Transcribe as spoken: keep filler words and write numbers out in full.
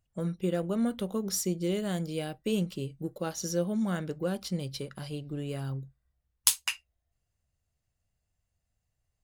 Omupiira gw'emotoka ogusiigire erangi ya pinki gukwasizeho omwambi gwa kinekye ahaiguru yagwo.